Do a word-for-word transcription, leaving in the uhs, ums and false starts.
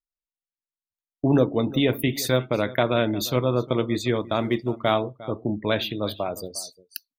Una quantia fixa per a cada emissora de televisió d'àmbit local que compleixi les bases.